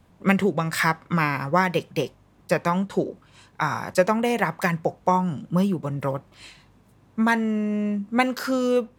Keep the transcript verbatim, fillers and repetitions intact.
มันถูกบังคับมาว่าเด็กๆจะต้องถูกอ่าจะต้องได้รับการปกป้องเมื่ออยู่บนรถมันมันคือ